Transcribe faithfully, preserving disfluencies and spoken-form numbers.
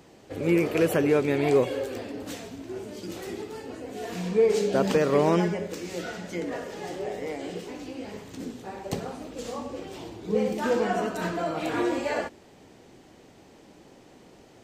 Miren qué le salió a mi amigo. Está perrón.